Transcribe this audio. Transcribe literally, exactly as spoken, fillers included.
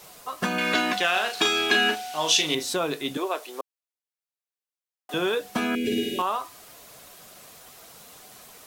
quatre, enchaîner sol et do rapidement, deux, trois,